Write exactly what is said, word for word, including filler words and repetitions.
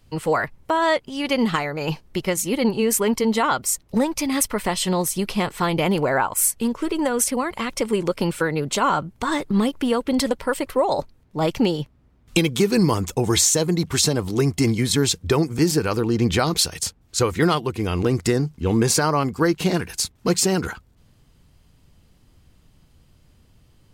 for. But you didn't hire me because you didn't use LinkedIn Jobs. LinkedIn has professionals you can't find anywhere else, including those who aren't actively looking for a new job, but might be open to the perfect role, like me. In a given month, over seventy percent of LinkedIn users don't visit other leading job sites. So if you're not looking on LinkedIn, you'll miss out on great candidates like Sandra.